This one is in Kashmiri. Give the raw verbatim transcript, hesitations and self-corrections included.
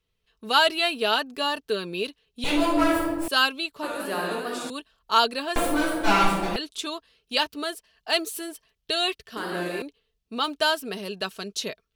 واریاہ یادگار تعمیٖر یِمَو منٛز ساروِی کھۄتہٕ زیادٕ مشہوٗر آگراہَس منٛز تاج محل چھُ یَتھ منٛز أمۍ سٕنٛز ٹٲٹھ خانٛدارِنۍ ممتاز محل دفن چھےٚ۔